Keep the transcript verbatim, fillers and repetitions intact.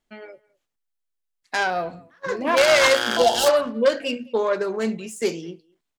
Oh, yes, but I was looking for the Windy City.